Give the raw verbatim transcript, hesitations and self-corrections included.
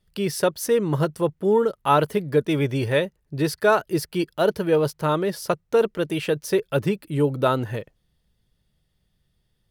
की सबसे महत्वपूर्ण आर्थिक गतिविधि है जिसका इसकी अर्थव्यवस्था में सत्तर प्रतिशत से अधिक योगदान है।